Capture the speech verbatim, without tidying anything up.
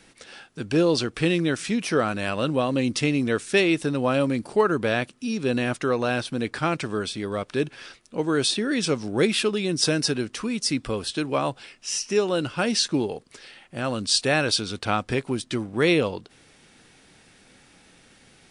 The Bills are pinning their future on Allen while maintaining their faith in the Wyoming quarterback even after a last-minute controversy erupted over a series of racially insensitive tweets he posted while still in high school. Allen's status as a top pick was derailed